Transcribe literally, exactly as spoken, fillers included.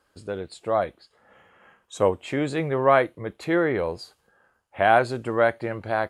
that it strikes. So choosing the right materials has a direct impact